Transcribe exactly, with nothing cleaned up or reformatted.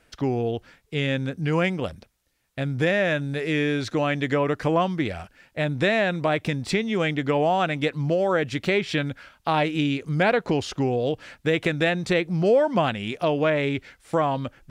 school in New England, and then is going to go to Columbia. And then by continuing to go on and get more education, that is medical school, they can then take more money away from